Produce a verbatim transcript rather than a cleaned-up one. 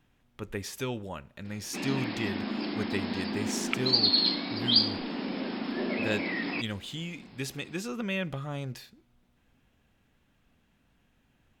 But they still won, and they still did what they did. They still knew that, you know, he, this, this is the man behind